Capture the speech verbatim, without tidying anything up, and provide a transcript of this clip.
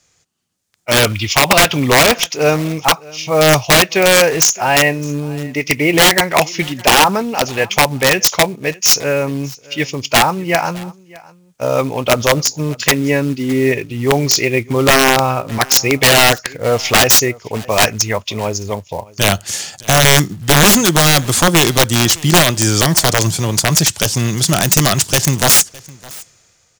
Ähm, die Vorbereitung läuft. Ähm, ab äh, heute ist ein D T B-Lehrgang auch für die Damen. Also der Torben Belz kommt mit ähm, vier, fünf Damen hier an. Ähm, und ansonsten trainieren die, die Jungs Erik Müller, Max Rehberg äh, fleißig und bereiten sich auf die neue Saison vor. Ja, ähm, wir müssen über, bevor wir über die Spieler und die Saison zwanzig fünfundzwanzig sprechen, müssen wir ein Thema ansprechen, was